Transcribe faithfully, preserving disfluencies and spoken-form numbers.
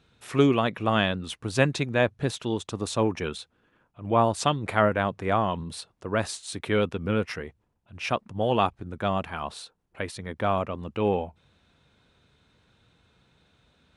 flew like lions, presenting their pistols to the soldiers, and while some carried out the arms, the rest secured the military and shut them all up in the guardhouse, placing a guard on the door.